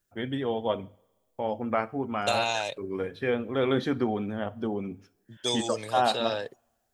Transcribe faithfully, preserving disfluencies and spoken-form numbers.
เว็บวิดีโอก่อนพอคุณบาสพูดมา ได้ ดูเลยเชื่องเรื่องเรื่องชื่อดูนนะครับดูนดู มีสอง นครั ภา บ ค ใช่ เนาะ